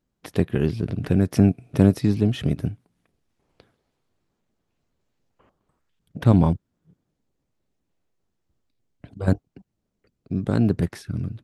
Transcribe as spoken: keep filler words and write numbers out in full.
Tekrar izledim. Tenet'in Tenet'i izlemiş miydin? Tamam. Ben ben de pek sevmedim.